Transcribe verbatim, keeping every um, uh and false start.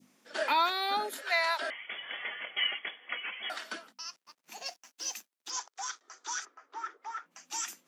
Oh, snap.